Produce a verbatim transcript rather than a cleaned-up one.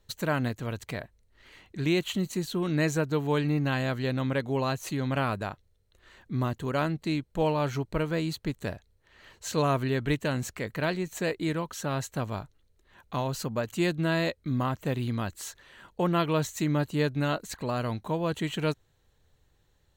strane tvrtke. Liječnici su nezadovoljni najavljenom regulacijom rada. Maturanti polažu prve ispite. Slavlje britanske kraljice i rok sastava. A osoba tjedna je Mate Rimac. O naglascima tjedna s Klarom Kovačić